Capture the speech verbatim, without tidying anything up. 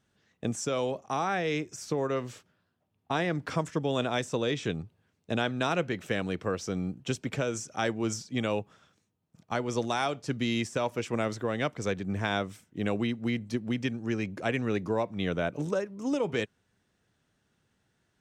And so I sort of, I am comfortable in isolation, and I'm not a big family person just because I was, you know, I was allowed to be selfish when I was growing up because I didn't have, you know, we we we didn't really, I didn't really grow up near that. A little bit.